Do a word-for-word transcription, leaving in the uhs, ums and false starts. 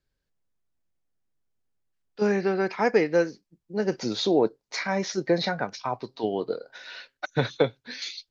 对对对，台北的那个指数，我猜是跟香港差不多的。